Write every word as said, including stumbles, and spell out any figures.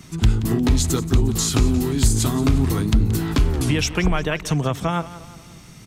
Wo ist der Blut, wo ist am Rennen? Wir springen mal direkt zum Refrain.